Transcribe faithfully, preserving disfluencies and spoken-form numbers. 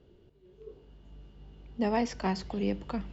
давай сказку репка